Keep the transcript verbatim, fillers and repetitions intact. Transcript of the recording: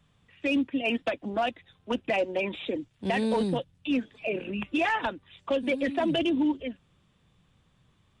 same place but not with dimension. That mm. also is a risk. Yeah, because mm. there is somebody who is